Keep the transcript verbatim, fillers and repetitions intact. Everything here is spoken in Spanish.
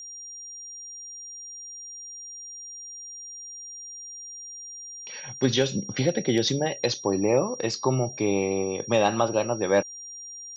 Pues yo, fíjate que yo sí me spoileo, es como que me dan más ganas de ver.